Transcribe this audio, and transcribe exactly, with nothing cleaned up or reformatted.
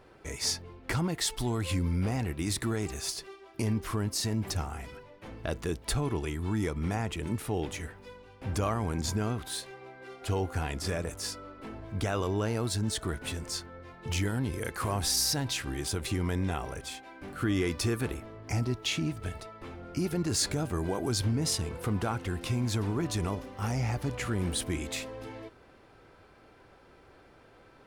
Come explore humanity's greatest imprints in time at the totally reimagined Folger. Darwin's notes, Tolkien's edits, Galileo's inscriptions, journey across centuries of human knowledge, creativity, and achievement. Even discover what was missing from Doctor King's original I Have a Dream speech.